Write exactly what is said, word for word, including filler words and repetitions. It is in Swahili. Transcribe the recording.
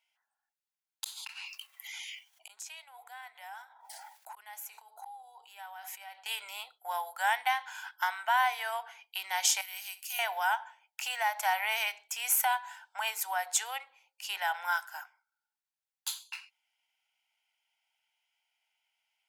Nchini Uganda kuna sikukuu ya wafiadini wa Uganda ambayo inasherehekewa kila tarehe tisa mwezi wa Juni kila mwaka.